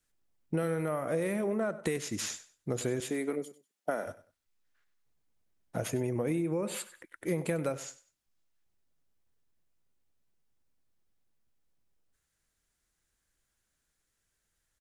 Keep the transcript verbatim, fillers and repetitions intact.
No, no, no, es una tesis. No sé si conoces. Ah, así mismo. ¿Y vos en qué andas?